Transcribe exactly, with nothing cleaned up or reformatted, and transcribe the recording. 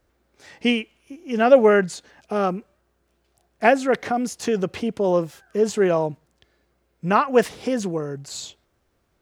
He, in other words, um, Ezra comes to the people of Israel not with his words,